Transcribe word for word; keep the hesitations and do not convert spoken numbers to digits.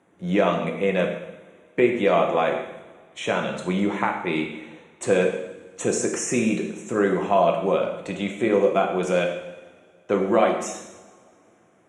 young in a big yard like Shannon's, were you happy to to succeed through hard work? Did you feel that that was a the right